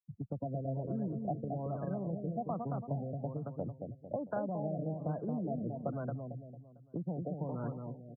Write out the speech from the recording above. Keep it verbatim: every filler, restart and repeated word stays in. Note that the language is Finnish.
Sitä kävelee yhdysartimoilla reilusti satakuutta vuotta sitten. Ei taida järjestää ymmärrystä tämän ison kokonaisuuden